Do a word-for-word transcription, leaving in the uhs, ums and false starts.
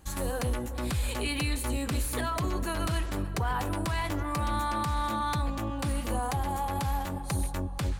It used to be so good. What went wrong with us?